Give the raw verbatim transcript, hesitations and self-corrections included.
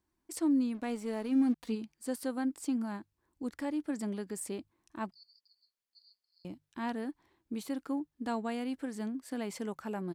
बै समनि बायजोआरि मन्थ्रि जस'वन्त सिंहआ उदखारिफोरजों लोगोसे आफगानिस्तानआव दावबायो आरो बिसोरखौ दावबायारिफोरजों सोलाय सोल' खालामो।